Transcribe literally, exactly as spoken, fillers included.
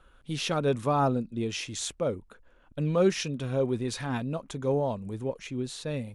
He shuddered violently as she spoke, and motioned to her with his hand not to go on with what she was saying.